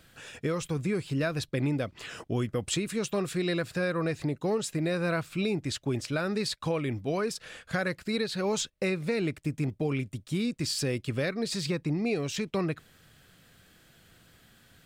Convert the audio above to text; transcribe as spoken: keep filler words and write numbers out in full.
Έως το δύο χιλιάδες πενήντα. Ο υποψήφιος των φιλελευθέρων εθνικών στην έδρα Flint της Κουινσλάνδης, Colin Boyce, χαρακτήρισε ως ευέλικτη την πολιτική της κυβέρνησης για την μείωση των εκ...